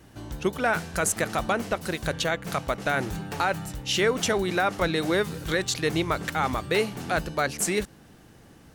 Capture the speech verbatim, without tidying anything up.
Rukla kaskaqabantak riqachak qapatan at xew chawilapa lewev rech lenima k'amabe at baltzij